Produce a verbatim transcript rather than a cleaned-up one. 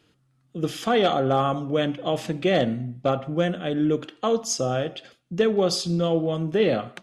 The fire alarm went off again, but when I looked outside, there was no one there.